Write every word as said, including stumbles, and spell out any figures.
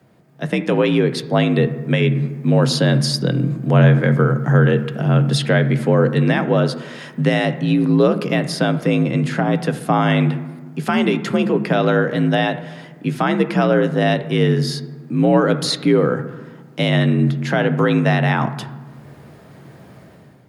I think the way you explained it made more sense than what I've ever heard it uh, described before, and that was that you look at something and try to find, you find a twinkle color, and that you find the color that is more obscure and try to bring that out.